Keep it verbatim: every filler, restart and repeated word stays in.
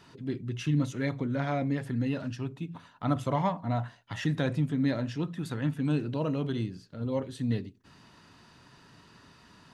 ب- بتشيل المسؤوليه كلها مية في المية انشيلوتي. انا بصراحه انا هشيل تلاتين في المية انشيلوتي و70% الاداره اللي هو بيريز اللي هو رئيس النادي.